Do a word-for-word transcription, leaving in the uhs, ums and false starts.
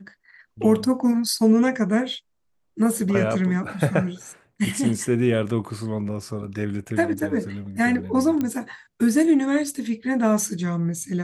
Doğru. Ortaokulun sonuna kadar nasıl bir Bayağı yatırım bu- yapmış oluruz? gitsin istediği yerde okusun ondan sonra devlete mi Tabii gidiyor, tabii. özele mi gidiyor, Yani o zaman nereye? mesela özel üniversite fikrine daha sıcağım mesela.